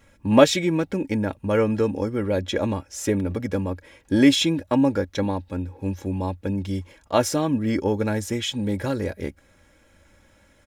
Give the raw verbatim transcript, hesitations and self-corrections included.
ꯃꯁꯤꯒꯤ ꯃꯇꯨꯡ ꯏꯟꯅ ꯃꯔꯣꯝꯗꯣꯝ ꯑꯣꯏꯕ ꯔꯥꯖ꯭ꯌ ꯑꯃ ꯁꯦꯝꯅꯕꯒꯤꯗꯃꯛ ꯂꯤꯁꯤꯡ ꯑꯃꯒ ꯆꯃꯥꯄꯟ ꯍꯨꯝꯐꯨ ꯃꯥꯄꯟꯒꯤ ꯑꯁꯥꯝ ꯔꯤꯑꯣꯔꯒꯅꯥꯏꯖꯦꯁꯟ ꯃꯦꯘꯥꯂꯌꯥ ꯑꯦꯛ